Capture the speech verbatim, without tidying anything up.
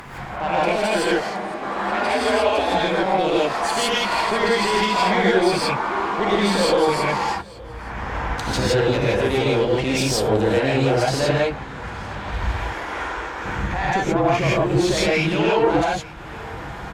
Is there looking at the video police? Were there any arrests today? Say no arrests.